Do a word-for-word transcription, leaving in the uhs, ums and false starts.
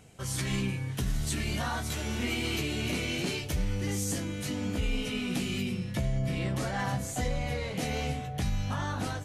Sweet, sweethearts for me. Listen to me, hear what I say.